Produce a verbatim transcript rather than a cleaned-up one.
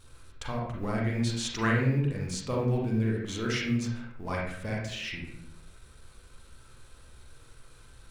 Topped wagons strained and stumbled in their exertions like fat sheep.